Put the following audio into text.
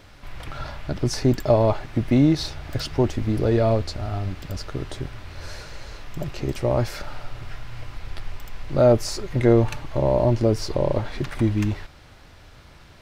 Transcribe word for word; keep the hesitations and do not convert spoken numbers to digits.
And let's hit our U Bs, export U V layout, and let's go to my K drive. Let's go uh, and let's uh, hit U V.